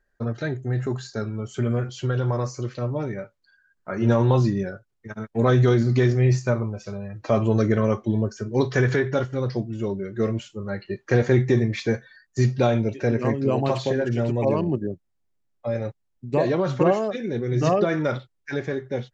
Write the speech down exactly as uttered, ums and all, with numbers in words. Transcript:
falan gitmeyi çok isterdim. Böyle Süleyman, Sümele Manastırı falan var ya. Ya inanılmaz iyi ya. Yani orayı göz, gezmeyi isterdim mesela yani. Trabzon'da genel olarak bulunmak istedim. Orada teleferikler falan da çok güzel oluyor. Görmüşsündür belki. Teleferik dediğim işte zipline'dır, Ya, teleferiktir. O tarz yamaç şeyler paraşütü inanılmaz iyi falan oluyor. mı diyorsun? Aynen. Ya Da, yamaç paraşütü daha değil de böyle daha zipline'lar, teleferikler.